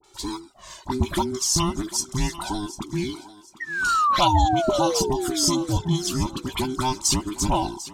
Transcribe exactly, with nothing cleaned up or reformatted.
and become the servants that they have called to be. How will it be possible for sinful Israel to become God's servants at all?